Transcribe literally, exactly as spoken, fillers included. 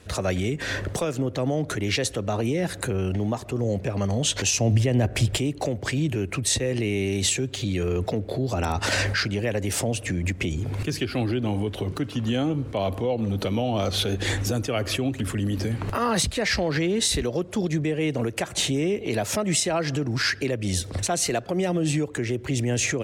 travailler. Preuve notamment que les gestes barrières que nous martelons en permanence sont bien appliqués, compris de toutes celles et ceux qui euh, concourent à la, je dirais, à la défense du, du pays. Qu'est-ce qui a changé dans votre quotidien par rapport notamment à ces interactions qu'il faut limiter ? Ah, ce qui a changé, c'est le retour du béret dans le quartier et la fin du serrage de louche et la bise. Ça, c'est la première mesure que j'ai prise, bien sûr.